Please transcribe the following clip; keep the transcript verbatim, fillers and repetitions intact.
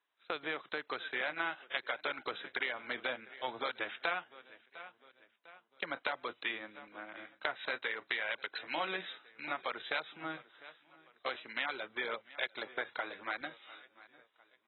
στο δύο οκτώ είκοσι ένα εκατόν είκοσι τρία μηδέν ογδόντα επτά και μετά από την κασέτα η οποία έπαιξε μόλις να παρουσιάσουμε όχι μία αλλά δύο εκλεκτές καλεσμένες.